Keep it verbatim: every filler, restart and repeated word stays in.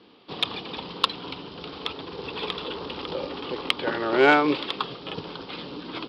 So, quick turn around.